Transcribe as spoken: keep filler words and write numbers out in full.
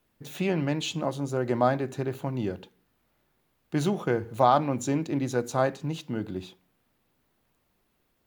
mit vielen Menschen aus unserer Gemeinde telefoniert. Besuche waren und sind in dieser Zeit nicht möglich.